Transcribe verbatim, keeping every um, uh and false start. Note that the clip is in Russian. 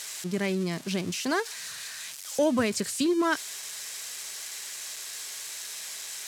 героиня женщина. Оба этих фильма